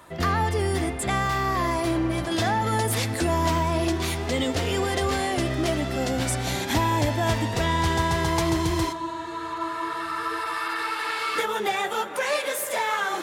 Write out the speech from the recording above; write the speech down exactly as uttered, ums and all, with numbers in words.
I'll do the time. If love was a crime, then we would work miracles high above the ground. They will never break us down.